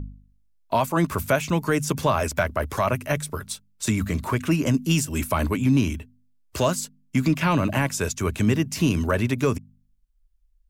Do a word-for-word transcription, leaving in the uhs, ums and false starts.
Offering professional-grade supplies backed by product experts so you can quickly and easily find what you need. Plus, you can count on access to a committed team ready to go.